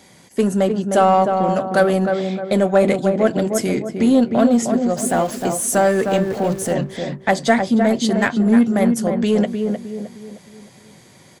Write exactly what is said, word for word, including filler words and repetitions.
things may be dark or not going in a way that you want them to. Being honest with yourself is so important. As Jackie mentioned, that mood mentor, being